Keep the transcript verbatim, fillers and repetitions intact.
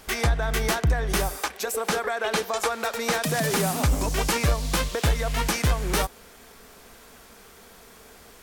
The other me I tell ya, just love your brother live as one that me I tell ya. Go put it on, better you put it on ya.